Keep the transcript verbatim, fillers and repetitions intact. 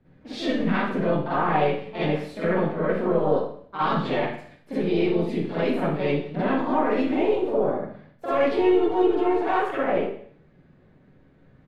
shouldn't have to go buy an external peripheral object to be able to play something that I'm already paying for. So I can't even play Majora's Mask right.